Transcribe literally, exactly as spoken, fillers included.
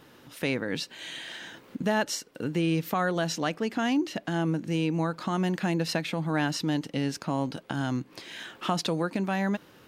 favors. That's the far less likely kind. Um, the more common kind of sexual harassment is called um, hostile work environment.